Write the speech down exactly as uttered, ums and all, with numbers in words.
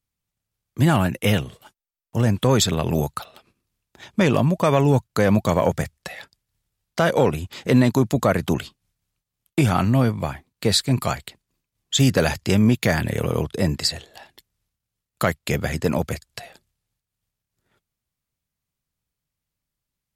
Minä olen Ella. Olen toisella luokalla. Meillä on mukava luokka ja mukava opettaja. Tai oli, ennen kuin Pukari tuli. Ihan noin vain, kesken kaiken. Siitä lähtien mikään ei ole ollut entisellään. Kaikkein vähiten opettaja.